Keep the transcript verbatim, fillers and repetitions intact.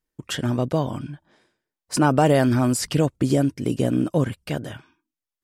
sedan han var barn. Snabbare än hans kropp egentligen orkade.